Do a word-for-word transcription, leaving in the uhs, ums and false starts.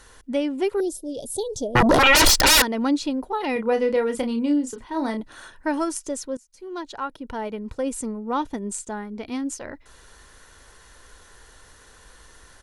They vigorously assented, and rushed on, and when she inquired whether there was any news of Helen, her hostess was too much occupied in placing Rothenstein to answer.